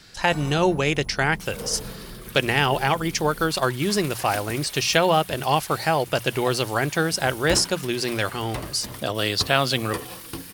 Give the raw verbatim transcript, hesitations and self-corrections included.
had no way to track this. But now, outreach workers are using the filings to show up and offer help at the doors of renters at risk of losing their homes. L A's housing report.